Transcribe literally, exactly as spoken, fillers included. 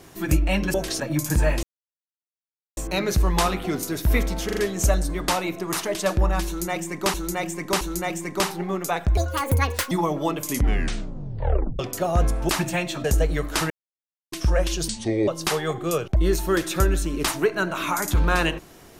for the endless books that you possess. M is for molecules. There's fifty trillion cells in your body. If they were stretched out one after the next, they go to the next, they go to the next, they go to the moon and back three thousand times. You are wonderfully made. God's potential is that you're creating precious thoughts for your good. E is for eternity. It's written on the heart of man. And